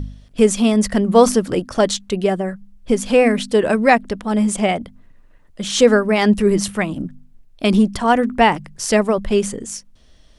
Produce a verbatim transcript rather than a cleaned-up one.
His hands convulsively clutched together. His hair stood erect upon his head. A shiver ran through his frame, and he tottered back several paces.